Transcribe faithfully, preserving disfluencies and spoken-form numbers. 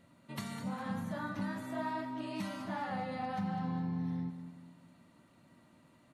Masa-masa kita ya